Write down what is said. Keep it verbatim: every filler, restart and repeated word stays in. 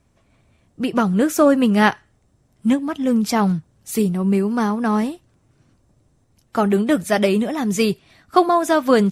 Bị bỏng nước sôi mình ạ. Nước mắt lưng tròng, dì nó mếu máo nói. Còn đứng đực ra đấy nữa làm gì, không mau ra vườn